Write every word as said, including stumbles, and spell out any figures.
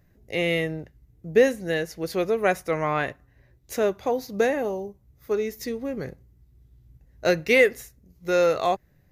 in business, which was a restaurant, to post bail for these two women against the